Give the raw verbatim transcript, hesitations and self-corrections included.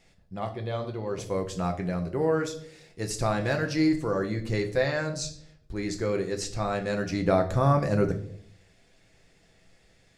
Knocking down the doors, folks, knocking down the doors. It's Time Energy for our U K fans. Please go to its time energy dot com, enter the